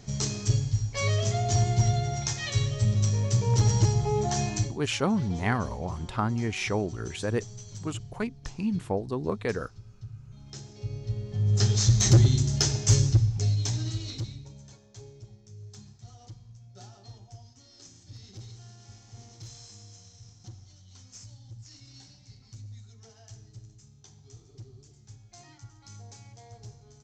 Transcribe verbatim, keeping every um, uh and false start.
It was so narrow on Tanya's shoulders that it was quite painful to look at her.